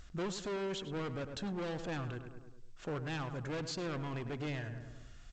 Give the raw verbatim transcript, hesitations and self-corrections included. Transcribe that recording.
Those fears were but too well founded, for now the dread ceremony began.